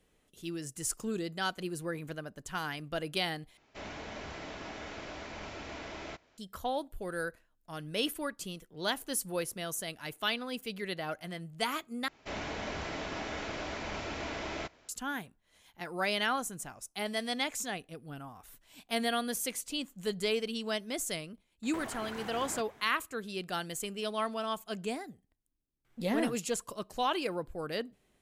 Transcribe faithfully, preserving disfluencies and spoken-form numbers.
he was discluded. Not that he was working for them at the time, but again, he called Porter on May fourteenth, left this voicemail saying, I finally figured it out. And then that night, time at Ray and Allison's house. And then the next night it went off. And then on the sixteenth, the day that he went missing, you were telling me that also after he had gone missing, the alarm went off again. Yeah. When it was just, uh, Claudia reported